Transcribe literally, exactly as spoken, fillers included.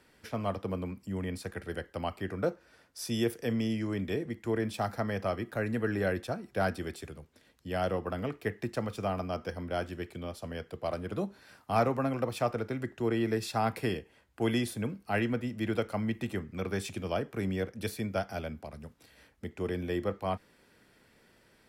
അന്വേഷണം നടത്തുമെന്നും union secretary വ്യക്തമാക്കിയിട്ടുണ്ട്. C F M E യുവിന്റെ Victorian ശാഖാ മേധാവി കഴിഞ്ഞ വെള്ളിയാഴ്ച രാജിവെച്ചിരുന്നു. ഈ ആരോപണങ്ങൾ കെട്ടിച്ചമച്ചതാണെന്ന് അദ്ദേഹം രാജിവെക്കുന്ന സമയത്ത് പറഞ്ഞിരുന്നു. ആരോപണങ്ങളുടെ പശ്ചാത്തലത്തിൽ വിക്ടോറിയയിലെ ശാഖയെ പോലീസിനും അഴിമതി വിരുദ്ധ കമ്മിറ്റിക്കും നിർദ്ദേശിക്കുന്നതായി പ്രീമിയർ ജസിന്ത ആലൻ പറഞ്ഞു. Victorian labour party